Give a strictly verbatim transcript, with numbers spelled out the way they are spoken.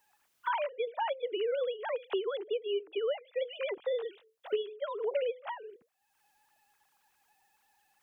I have decided to be really nice to you and give you two extra chances. Please don't worry, Sam.